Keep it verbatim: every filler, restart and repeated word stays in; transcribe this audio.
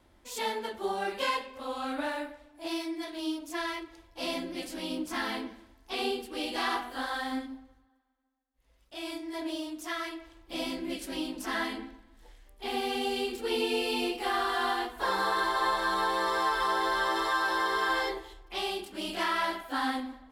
And the poor get poorer. In the meantime, in between time, ain't we got fun? In the meantime, in between time, ain't we got fun? Ain't we got fun?